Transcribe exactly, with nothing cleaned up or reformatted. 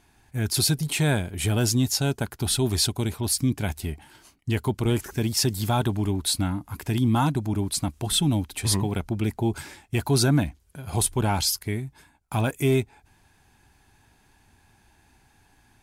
Co se týče železnice, tak to jsou vysokorychlostní trati. Jako projekt, který se dívá do budoucna a který má do budoucna posunout Českou hmm. republiku jako zemi hospodářsky, ale i